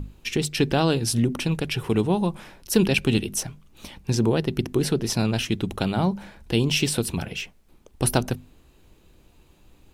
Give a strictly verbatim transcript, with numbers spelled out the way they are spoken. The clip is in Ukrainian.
Щось читали з Любченка чи Хвильового, цим теж поділіться. Не забувайте підписуватися на наш ютуб канал та інші соцмережі. Поставте